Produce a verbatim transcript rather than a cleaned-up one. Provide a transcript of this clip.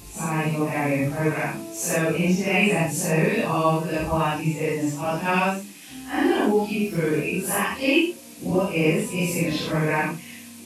side Bulgarian program. So in today's episode of the Pilates Business Podcast, I'm going to walk you through exactly what is a signature program,